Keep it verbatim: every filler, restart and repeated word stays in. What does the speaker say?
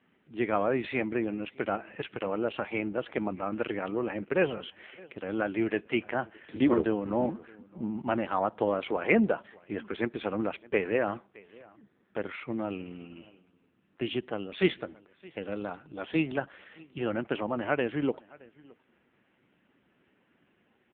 llegaba diciembre y uno esperaba, esperaba las agendas que mandaban de regalo las empresas, que era la libretica Libro. donde uno manejaba toda su agenda. Y después empezaron las P D A, Personal Digital Assistant, era la, la sigla, y uno empezó a manejar eso y lo